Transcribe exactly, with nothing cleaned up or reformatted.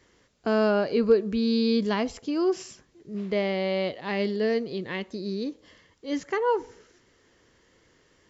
uh it would be life skills that I learn in I T E it's kind of